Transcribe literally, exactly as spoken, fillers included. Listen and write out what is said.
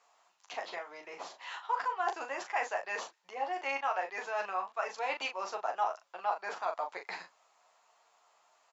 catch and release. How come ah today's card is like this? The other day not like this one know, but it's very deep also, but not not this kind of topic.